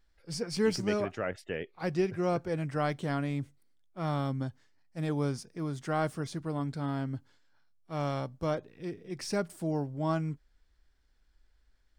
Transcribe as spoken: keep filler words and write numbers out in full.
Seriously, make though, it a dry state. I did grow up in a dry county, um, and it was it was dry for a super long time. Uh, but it, except for one